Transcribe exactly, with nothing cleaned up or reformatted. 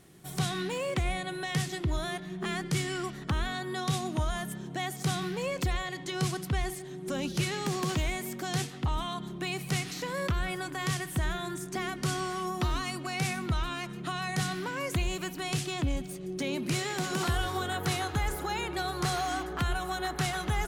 For me, then imagine what I do. I know what's best for me. Try to do what's best for you. This could all be fiction. I know that it sounds taboo. I wear my heart on my sleeve. It's making its debut. I don't wanna feel this way no more. I don't wanna feel this.